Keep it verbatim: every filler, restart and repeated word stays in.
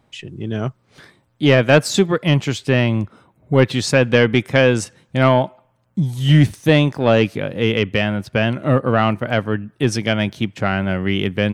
you know? Yeah, that's super interesting what you said there, because, you know, you think like a, a band that's been around forever isn't going to keep trying to reinvent